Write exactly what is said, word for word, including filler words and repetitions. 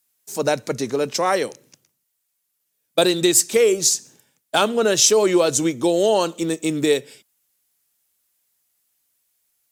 for that particular trial. But in this case, I'm going to show you as we go on in, in the